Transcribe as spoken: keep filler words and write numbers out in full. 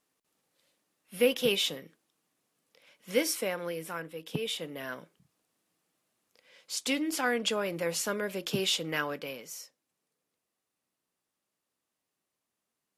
Vacation. This family is on vacation now. Students are enjoying their summer vacation nowadays.